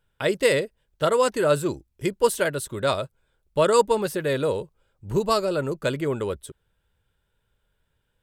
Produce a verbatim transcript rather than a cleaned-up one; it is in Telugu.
అయితే తరువాతి రాజు హిప్పోస్ట్రాటస్ కూడా పరోపమిసడేలో భూభాగాలను కలిగి ఉండవచ్చు.